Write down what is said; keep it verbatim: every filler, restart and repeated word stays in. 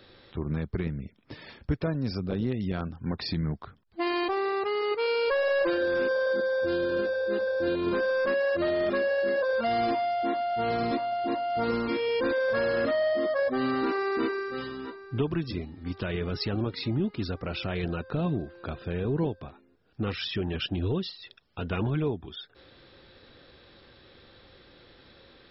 турне премії. Питання задає Ян Максимюк. Добрый день, вітае вас Ян Максимюк і запрашае на каву в кафе «Европа». Наш сённяшні гость Адам Глобус.